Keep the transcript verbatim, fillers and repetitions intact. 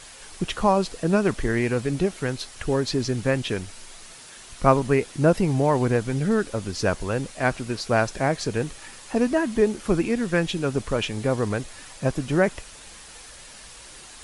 which caused another period of indifference towards his invention. Probably nothing more would have been heard of the Zeppelin after this last accident had it not been for the intervention of the Prussian government at the direct